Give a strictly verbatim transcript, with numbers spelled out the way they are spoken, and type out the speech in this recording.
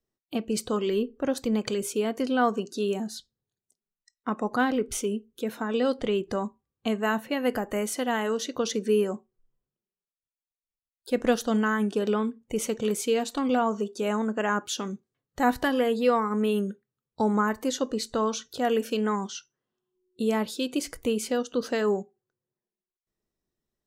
Επιστολή προς την Εκκλησία της Λαοδικίας. Αποκάλυψη, κεφάλαιο τρίτο, εδάφια δεκατέσσερα έως είκοσι δύο. Και προς τον άγγελον της Εκκλησίας των Λαοδικαίων γράψον. Ταύτα λέγει ο Αμήν, ο μάρτης ο πιστός και αληθινός, η αρχή της κτίσεως του Θεού.